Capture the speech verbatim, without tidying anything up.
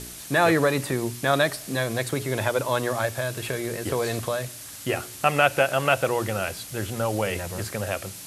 Now you're ready to. Now next, now next week you're going to have it on your iPad to show you, yes. so it in play. Yeah, I'm not that. I'm not that organized. There's no way Never. it's going to happen.